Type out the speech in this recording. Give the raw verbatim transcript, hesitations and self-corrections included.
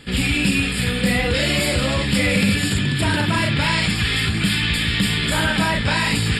Key to their little cage. Trying to fight back. Trying to fight back.